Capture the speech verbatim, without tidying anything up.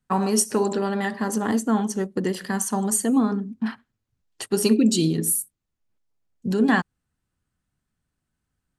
o mês todo lá na minha casa, mas não, você vai poder ficar só uma semana. Tipo, cinco dias. Do nada.